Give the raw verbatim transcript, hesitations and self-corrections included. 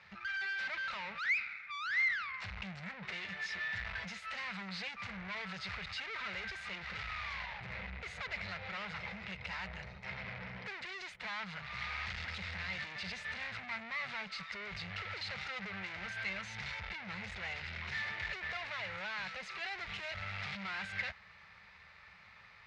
Recall. Blind Date. Destrava um jeito novo de curtir o rolê de sempre. E sabe aquela prova complicada? Também destrava. Porque Trident te destrava uma nova atitude que deixa tudo menos tenso e mais leve. Então vai lá, tá esperando o quê? Masca